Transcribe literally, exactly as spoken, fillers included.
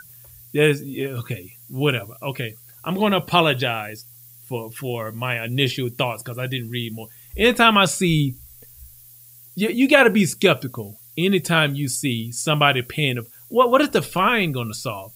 There's yeah, okay, whatever. Okay, I'm going to apologize for for my initial thoughts because I didn't read more. Anytime I see, you, you got to be skeptical. Anytime you see somebody paying, what what is the fine going to solve?